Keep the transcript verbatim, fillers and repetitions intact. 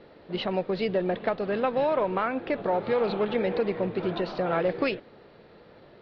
diciamo così, del mercato del lavoro, ma anche proprio lo svolgimento di compiti gestionali. A cui